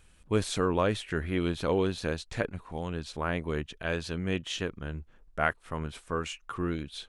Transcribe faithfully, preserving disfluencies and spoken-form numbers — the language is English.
With Sir Leicester, he was always as technical in his language as a midshipman back from his first cruise.